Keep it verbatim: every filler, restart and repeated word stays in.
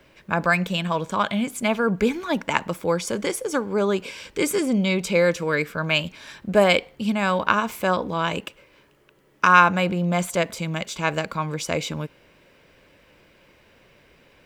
My brain can't hold a thought, and it's never been like that before. So this is a really, this is a new territory for me. But, you know, I felt like I maybe messed up too much to have that conversation with